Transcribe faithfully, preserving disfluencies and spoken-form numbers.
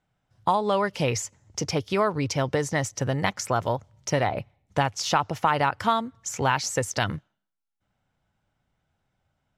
All lowercase, to take your retail business to the next level today. That's shopify.com slash system.